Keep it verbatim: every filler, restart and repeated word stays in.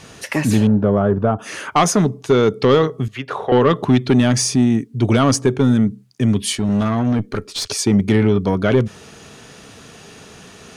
Living the life, да. Аз съм от този вид хора, които някакси до голяма степен емоционално и практически са емигрирали от България.